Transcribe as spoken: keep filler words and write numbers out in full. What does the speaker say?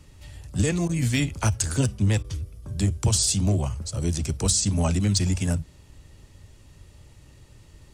Là nous arrivons à trente mètres de poste Simoa. Ça veut dire que poste Simoa, lui-même, c'est lui qui a